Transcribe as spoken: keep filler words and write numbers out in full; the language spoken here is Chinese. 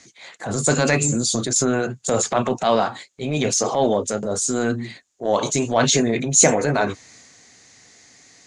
可是这个在直说就是真的是办不到啦，因为有时候我真的是我已经完全没有印象我在哪里